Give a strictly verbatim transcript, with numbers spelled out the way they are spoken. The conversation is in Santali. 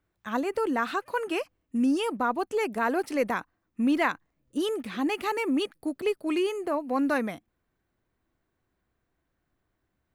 ᱟᱞᱮ ᱫᱚ ᱞᱟᱦᱟ ᱠᱷᱚᱱ ᱜᱮ ᱱᱤᱭᱟᱹ ᱵᱟᱵᱚᱫ ᱞᱮ ᱜᱟᱞᱚᱪ ᱞᱮᱫᱟ ᱾ ᱢᱤᱨᱟ, ᱤᱧ ᱜᱷᱟᱱᱮ ᱜᱷᱟᱱᱮ ᱢᱤᱫ ᱠᱩᱠᱞᱤ ᱠᱩᱞᱤᱭᱤᱧ ᱫᱚ ᱵᱚᱱᱫᱚᱭ ᱢᱮ ᱾